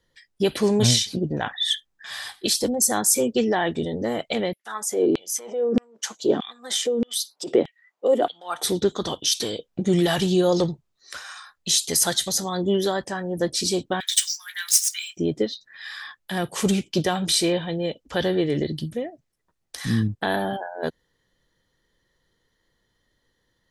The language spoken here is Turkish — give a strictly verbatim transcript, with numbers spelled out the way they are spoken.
Yapılmış Evet. günler. İşte mesela Sevgililer Günü'nde evet ben sevgilimi seviyorum, çok iyi anlaşıyoruz gibi. Öyle abartıldığı kadar işte güller yığalım, işte saçma sapan gül zaten ya da çiçek bence çok manasız bir hediyedir. Ee, kuruyup giden bir şeye hani para verilir gibi. Hmm. Ee,